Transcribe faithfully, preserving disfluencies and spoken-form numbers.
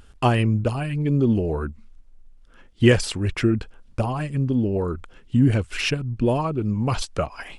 I am dying in the Lord. Yes, Richard, die in the Lord. You have shed blood and must die.